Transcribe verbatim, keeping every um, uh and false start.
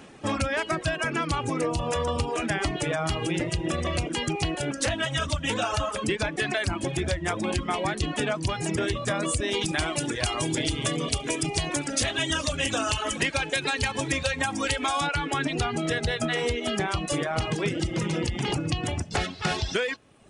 Puro ya kapera na maburo na mbiawe. Tena nyakubiga. Diga tenda na kubiga nyakuri mawani pira koti do itase na mbiawe. Tena nyakubiga. Diga tenda nyakubiga nyakuri mawara mwani ngamtende na mbiawe.